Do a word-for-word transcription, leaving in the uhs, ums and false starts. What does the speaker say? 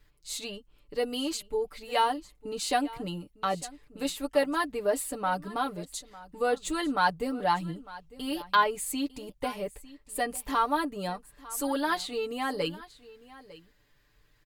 ਸ਼੍ਰੀ ਰਮੇਸ਼ ਪੋਖਰਿਯਾਲ ਨਿਸ਼ੰਕ ਨੇ ਅੱਜ ਵਿਸ਼ਵਕਰਮਾ ਦਿਵਸ ਸਮਾਗਮਾਂ ਵਿੱਚ ਵਰਚੁਅਲ ਮਾਧਿਅਮ ਰਾਹੀਂ ਏ ਆਈ ਸੀ ਟੀ ਈ ਤਹਿਤ ਸੰਸਥਾਵਾਂ ਦੀਆਂ ਸੋਲਾਂ ਸ਼੍ਰੇਣੀਆਂ ਲਈ